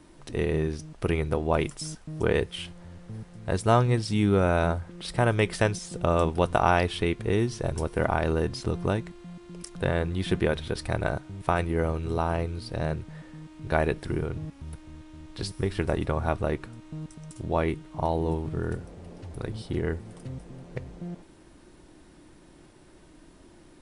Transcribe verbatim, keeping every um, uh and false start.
is putting in the whites, which as long as you uh, just kind of make sense of what the eye shape is and what their eyelids look like, then you should be able to just kind of find your own lines and guide it through. And just make sure that you don't have like white all over like here.